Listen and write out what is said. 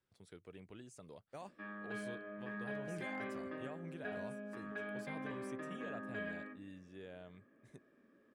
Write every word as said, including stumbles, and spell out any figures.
som ska ut på ringpolisen då. Ja. Och så, då hade hon, hon grät. Ja, hon grät. Ja, fint. Och så hade de citerat henne i,